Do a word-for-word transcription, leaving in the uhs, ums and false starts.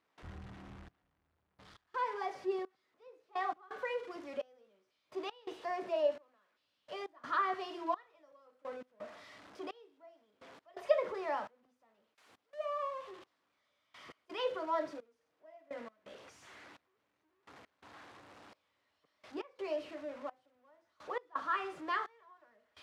Hi Westview, this is Caleb Humphreys with your daily news. Today is Thursday, April ninth. It is a high of eighty-one and a low of forty-four. Today is rainy, but it's going to clear up and be sunny. Yay! Today for lunch is whatever your mom makes. Yesterday's trivia question was, what is the highest mountain on Earth?